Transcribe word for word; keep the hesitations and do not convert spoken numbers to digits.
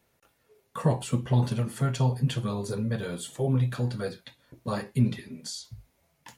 Crops were planted on fertile intervales and meadows formerly cultivated by Indians.